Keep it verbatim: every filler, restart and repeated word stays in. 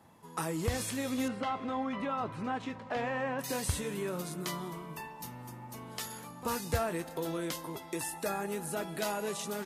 А если внезапно уйдет, значит это серьезно. Подарит улыбку и станет загадочно.